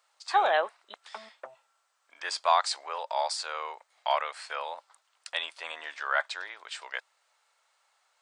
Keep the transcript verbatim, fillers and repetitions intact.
Hello. This box will also autofill anything in your directory, which we'll get.